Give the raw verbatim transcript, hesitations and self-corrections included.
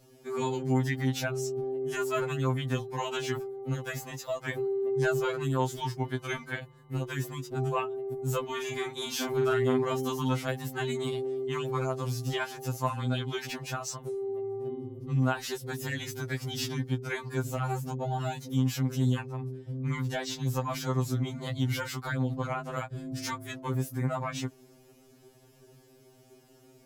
Гало будь-який час. Для звернення у відділ продажів натисніть один. Для звернення у службу підтримки натисніть два. За будь-яким іншим питанням просто залишайтесь на лінії, і оператор зв'яжеться з вами найближчим часом. Наші спеціалісти технічної підтримки зараз допомагають іншим клієнтам. Ми вдячні за ваше розуміння і вже шукаємо оператора, щоб відповісти на ваші